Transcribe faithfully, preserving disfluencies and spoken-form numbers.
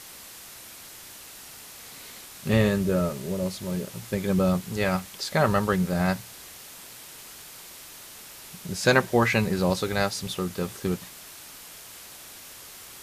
And uh, what else am I thinking about? Yeah, just kind of remembering that. The center portion is also going to have some sort of depth to it.